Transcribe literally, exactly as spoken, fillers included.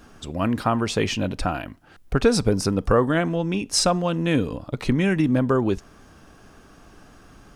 one conversation at a time. Participants in the program will meet someone new, a community member with